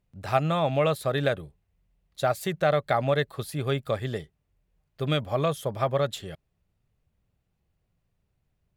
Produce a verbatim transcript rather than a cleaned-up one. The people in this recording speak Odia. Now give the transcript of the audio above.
ଧାନ ଅମଳ ସରିଲାରୁ, ଚାଷୀ ତା'ର କାମରେ ଖୁସି ହୋଇ କହିଲେ, ତୁମେ ଭଲ ସ୍ୱଭାବର ଝିଅ ।